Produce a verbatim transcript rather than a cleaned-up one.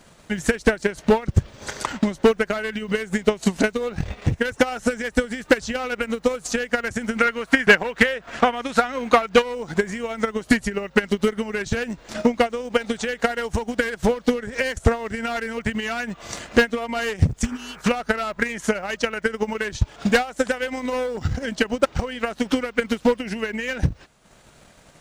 lipsește acest sport, un sport pe care îl iubesc din tot sufletul. Cred că astăzi este o zi specială pentru toți cei care sunt îndrăgostiți de hockey. Am adus un cadou de ziua îndrăgostiților pentru Târgu Mureșeni, un cadou pentru cei care au făcut eforturi extraordinare în ultimii ani pentru a mai ține flacăra aprinsă aici la Târgu Mureș. De astăzi avem un nou început, o infrastructură pentru sportul juvenil.